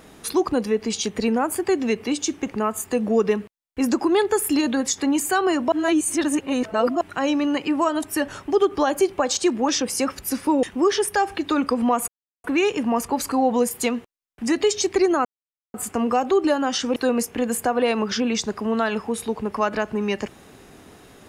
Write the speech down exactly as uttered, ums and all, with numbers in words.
Слуг на две тысячи тринадцатый — две тысячи пятнадцатый годы. Из документа следует, что не самые богатые, а именно ивановцы, будут платить почти больше всех в ЦФО. Выше ставки только в Москве и в Московской области. В две тысячи тринадцатом году для нашего стоимость предоставляемых жилищно-коммунальных услуг на квадратный метр